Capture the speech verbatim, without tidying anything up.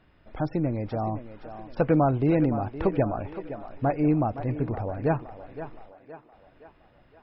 ဖမ်းဆီးနိုင်ခဲ့ကြောင်းစက်တင်ဘာလေးရက်နေ့မှာထုတ်ပြန်ပါတယ်။မအေးအေးမာသတင်းပေးပို့ထားပါတယ်ဗျာ။